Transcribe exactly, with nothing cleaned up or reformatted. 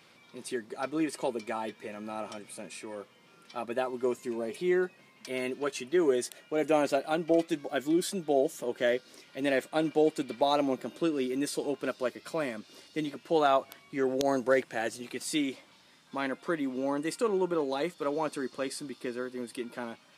into your, I believe it's called a guide pin, I'm not one hundred percent sure. Uh, but that would go through right here. And what you do is, what I've done is I unbolted, I've loosened both, okay, and then I've unbolted the bottom one completely, and this will open up like a clam. Then you can pull out your worn brake pads, and you can see mine are pretty worn. They still have a little bit of life, but I wanted to replace them because everything was getting kind of